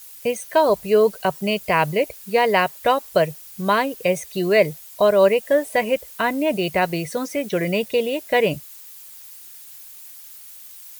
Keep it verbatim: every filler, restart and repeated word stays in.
इसका उपयोग अपने टैबलेट या लैपटॉप पर माई एस क्यू एल और ओरेकल सहित अन्य डेटाबेसों से जुड़ने के लिए करें।